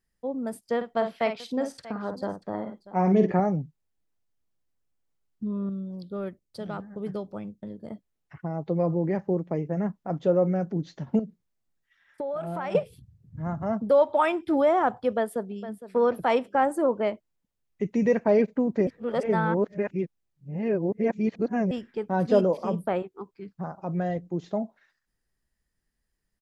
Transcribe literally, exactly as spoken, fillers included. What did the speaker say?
वो mister perfectionist कहा जाता है? आमिर खान। हम्म, गुड। चलो आपको भी दो पॉइंट मिल गए। हाँ तो अब हो गया फोर फाइव है ना। अब चलो अब मैं पूछता हूँ। फोर आ, फाइव? हाँ हाँ। दो पॉइंट हुए आपके बस अभी, फोर फाइव कहाँ से हो गए? इतनी देर फाइव टू थे। ए, ना वो ए, वो ठीक है, हाँ थ्री चलो थ्री अब। Five okay. हाँ अब मैं एक पूछता हूँ।